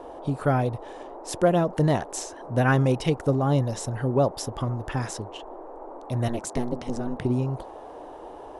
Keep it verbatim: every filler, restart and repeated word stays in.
he cried. "Spread out the nets, that I may take the lioness and her whelps upon the passage," and then extended his unpitying